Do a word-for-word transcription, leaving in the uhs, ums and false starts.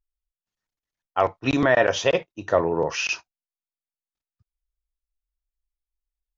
El clima era sec i calorós.